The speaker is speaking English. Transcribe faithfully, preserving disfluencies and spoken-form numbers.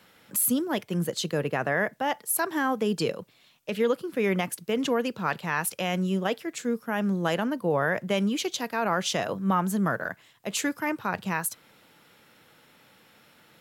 seem like things that should go together, but somehow they do. If you're looking for your next binge-worthy podcast and you like your true crime light on the gore, then you should check out our show, Moms and Murder, a true crime podcast